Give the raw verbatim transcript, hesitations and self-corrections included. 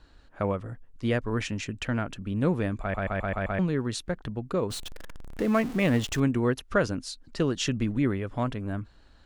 However, the apparition should turn out to be no vampire, only a respectable ghost. They might manage to endure its presence, till it should be weary of haunting them.